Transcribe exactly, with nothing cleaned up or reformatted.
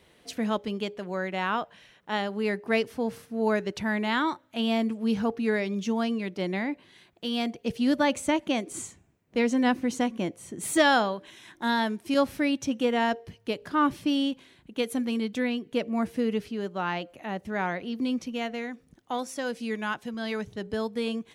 For helping get the word out. Uh, we are grateful for the turnout, and we hope you're enjoying your dinner. And if you would like seconds, there's enough for seconds. So um, feel free to get up, get coffee, get something to drink, get more food if you would like uh, throughout our evening together. Also, if you're not familiar with the building,